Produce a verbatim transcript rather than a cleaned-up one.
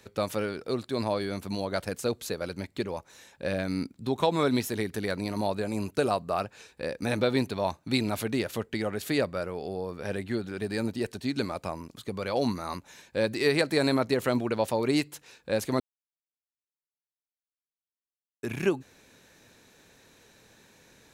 Utan för Ultion har ju en förmåga att hetsa upp sig väldigt mycket då. Ehm, då kommer väl Missile Hill till ledningen om Adrian inte laddar. Ehm, men den behöver inte vara vinna för det. fyrtio graders feber och, och herregud, det är inte jättetydligt med att han ska börja om med han. Ehm, det är helt enig med att Dear Friend borde vara favorit. Ehm, ska man rugg